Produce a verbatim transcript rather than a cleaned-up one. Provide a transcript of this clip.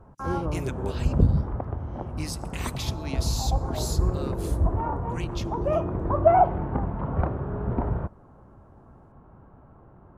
in the Bible is actually a source of great joy.